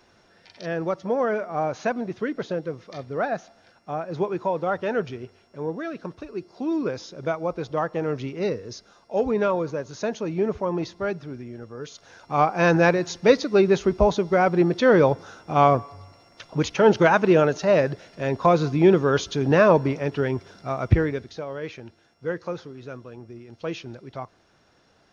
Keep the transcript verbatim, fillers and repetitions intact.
And what's more, uh, seventy-three percent of, of the rest uh, is what we call dark energy. And we're really completely clueless about what this dark energy is. All we know is that it's essentially uniformly spread through the universe, uh, and that it's basically this repulsive gravity material uh, which turns gravity on its head and causes the universe to now be entering uh, a period of acceleration, very closely resembling the inflation that we talked about.